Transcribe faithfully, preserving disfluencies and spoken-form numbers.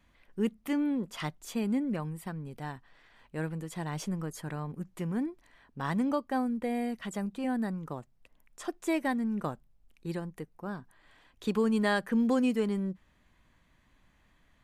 으뜸 자체는 명사입니다. 여러분도 잘 아시는 것처럼 으뜸은 많은 것 가운데 가장 뛰어난 것, 첫째 가는 것 이런 뜻과 기본이나 근본이 되는